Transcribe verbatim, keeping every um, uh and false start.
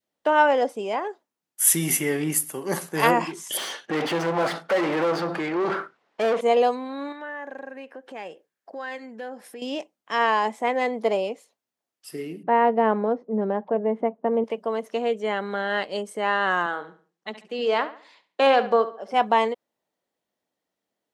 toda velocidad. Sí, sí he visto. Ah. De hecho, es lo más peligroso que... Uh. Es de lo más rico que hay. Cuando fui a San Andrés, sí, pagamos, no me acuerdo exactamente cómo es que se llama esa actividad, pero, o sea, van